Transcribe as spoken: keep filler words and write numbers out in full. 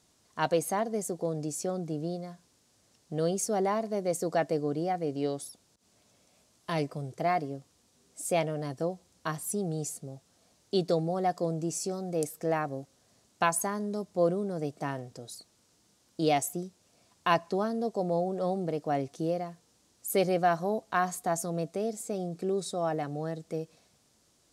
A pesar de su condición divina, no hizo alarde de su categoría de Dios. Al contrario, se anonadó a sí mismo y tomó la condición de esclavo, pasando por uno de tantos. Y así, actuando como un hombre cualquiera, se rebajó hasta someterse incluso a la muerte